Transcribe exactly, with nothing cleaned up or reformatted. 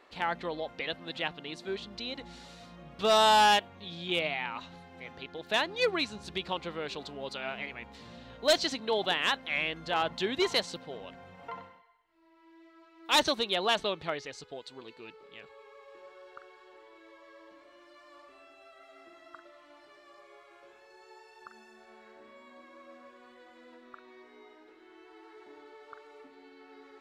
character a lot better than the Japanese version did. But, yeah. And people found new reasons to be controversial towards her. Anyway, let's just ignore that and uh, do this S support. I still think, yeah, Laszlo and Perry's S support's really good, yeah.